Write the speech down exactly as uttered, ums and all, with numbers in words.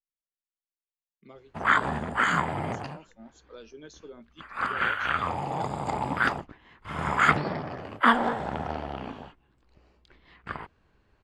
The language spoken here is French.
Marie Curie, son enfance à la jeunesse olympique